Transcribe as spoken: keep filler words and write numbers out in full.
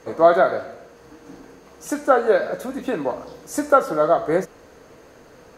သွားကြတယ်စစ်တပ်ရဲ့အထူးသဖြင့်ပေါ့စစ်တပ်ဆိုတာကဘယ်